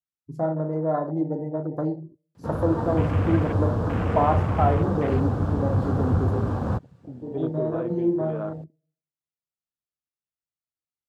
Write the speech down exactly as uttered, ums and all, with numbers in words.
इंसान बनेगा, आदमी बनेगा तो भाई सफलता उसकी मतलब पास आ ही जाएगी किसी ना किसी तरीके से। तो बिल्कुल मेरा भाई, भी यही बिल्कुल मानना यार। है।